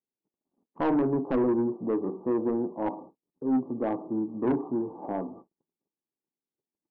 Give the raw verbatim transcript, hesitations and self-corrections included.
How many calories does a serving of Agedashi Dofu have?